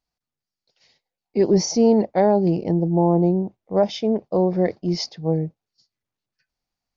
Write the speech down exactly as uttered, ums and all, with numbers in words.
It was seen early in the morning, rushing over eastward.